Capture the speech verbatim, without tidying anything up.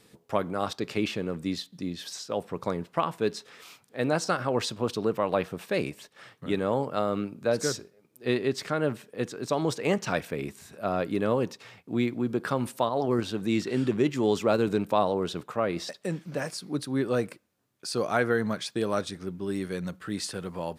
prognostication of these, these self-proclaimed prophets. And that's not how we're supposed to live our life of faith. Right. You know, um, that's, that's it's kind of, it's, it's almost anti-faith. Uh, you know, it's, we, we become followers of these individuals rather than followers of Christ. And that's what's weird. Like, so I very much theologically believe in the priesthood of all